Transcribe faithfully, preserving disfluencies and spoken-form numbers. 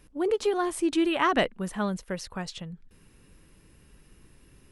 When did you last see Judy Abbott? Was Helen's first question.